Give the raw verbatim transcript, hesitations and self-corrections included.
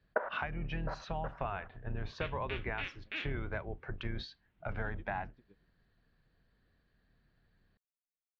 hydrogen sulfide, and there's several other gases too that will produce a very bad